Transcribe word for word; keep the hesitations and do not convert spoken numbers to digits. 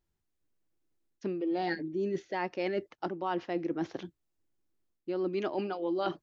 اقسم بالله عابدين الساعة كانت أربعة الفجر مثلا. يلا بينا قمنا والله.